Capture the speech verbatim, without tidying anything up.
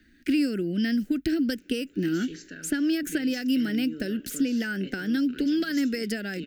ಕ್ರಿಯವರು ನನ್ನ ಹುಟ್ಟುಹಬ್ಬದ ಕೇಕ್ನ ಸಮಯಕ್ಕೆ ಸರಿಯಾಗಿ ಮನೆಗೆ ತಲುಪಿಸ್ಲಿಲ್ಲ ಅಂತ ನಂಗೆ ತುಂಬಾನೇ ಬೇಜಾರಾಯ್ತು.